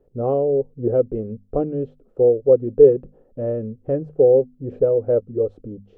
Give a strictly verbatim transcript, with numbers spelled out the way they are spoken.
Now you have been punished for what you did, and henceforth you shall have your speech.